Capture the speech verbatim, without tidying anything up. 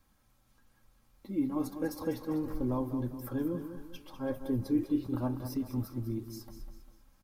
Die in Ost-West-Richtung verlaufende Primm streift den südlichen Rand des Siedlungsgebiets.